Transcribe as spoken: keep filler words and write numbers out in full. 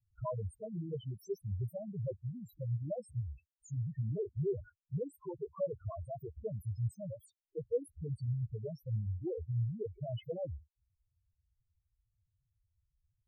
called Extended Management Systems designed to help you spend less money so you can make more. Most corporate credit cards offer points as incentives. If those points are used for less than your worth, you will cash value.